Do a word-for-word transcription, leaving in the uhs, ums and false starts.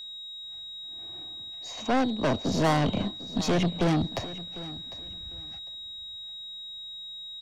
Свадьба в зале, Дербент.